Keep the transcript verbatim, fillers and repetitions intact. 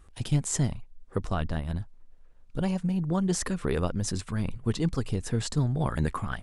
"I can't say," replied Diana, "but I have made one discovery about Missus Vrain which implicates her still more in the crime."